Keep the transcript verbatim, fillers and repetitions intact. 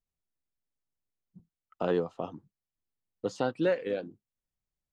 ايوه فاهم، بس هتلاقي يعني.